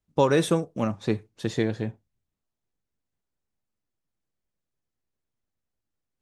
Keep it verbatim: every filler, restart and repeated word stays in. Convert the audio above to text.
Por eso, bueno, sí, sí, sí, sí.